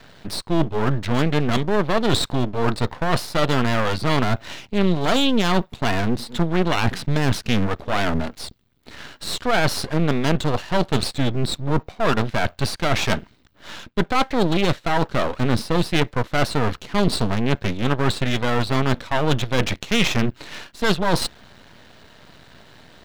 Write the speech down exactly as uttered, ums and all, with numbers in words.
School Board joined a number of other school boards across southern Arizona in laying out plans to relax masking requirements. Stress and the mental health of students were part of that discussion. But Doctor Leah Falco, an associate professor of counseling at the University of Arizona College of Education, says while